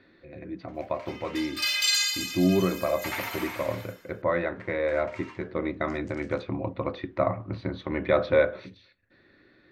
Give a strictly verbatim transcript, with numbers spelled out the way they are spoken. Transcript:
eh, diciamo, ho fatto un po' di, di tour, ho imparato un sacco di cose e poi anche architettonicamente mi piace molto la città, nel senso mi piace